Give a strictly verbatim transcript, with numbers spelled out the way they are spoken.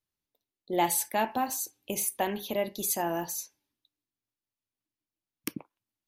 Las capas están jerarquizadas.